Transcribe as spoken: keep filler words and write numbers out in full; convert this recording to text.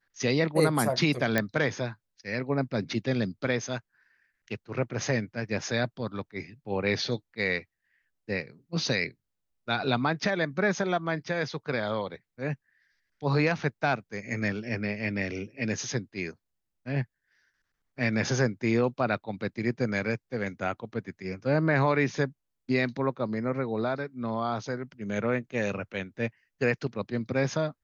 Si hay alguna manchita Exacto. en la empresa, si hay alguna manchita en la empresa que tú representas, ya sea por lo que, por eso que, te- no sé, la, la mancha de la empresa es la mancha de sus creadores, ¿eh? Podría afectarte en el, en el, en el, en ese sentido, ¿eh? En ese sentido para competir y tener este ventaja competitiva. Entonces, mejor irse bien por los caminos regulares, no a ser el primero en que de repente crees tu propia empresa